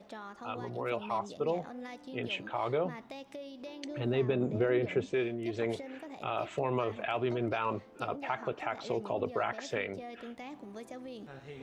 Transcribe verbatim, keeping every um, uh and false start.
uh, Memorial Hospital in Chicago, and they've been very interested in using a form of albumin-bound uh, paclitaxel called Abraxane.